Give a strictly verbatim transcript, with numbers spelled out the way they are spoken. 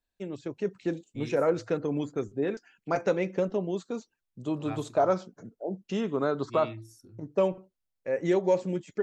não sei o quê, porque no Isso. geral eles cantam músicas deles, mas também cantam músicas do, do, dos caras antigos, né? Dos clássicos. Então, é, e eu gosto muito de